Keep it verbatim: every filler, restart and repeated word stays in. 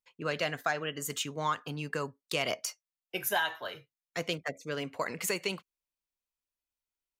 You identify what it is that you want and you go get it. Exactly. I think that's really important because I think